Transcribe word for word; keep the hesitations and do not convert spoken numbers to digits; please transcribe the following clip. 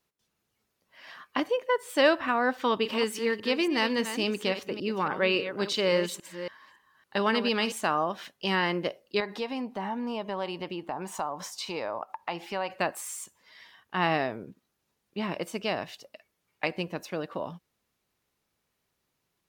I think that's so powerful because you're giving them the same gift that you want, right? Which is, I want to be myself, and you're giving them the ability to be themselves too. I feel like that's, um, yeah, it's a gift. I think that's really cool.